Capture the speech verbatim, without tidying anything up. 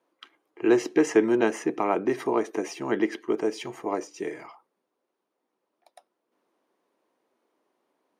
L'espèce est menacée par la déforestation et l'exploitation forestière.